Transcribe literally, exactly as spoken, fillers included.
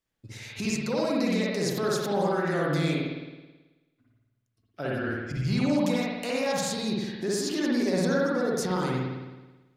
He's going to get his first four hundred yard game. I agree. He will get A F C. This is going to be, has there ever been a time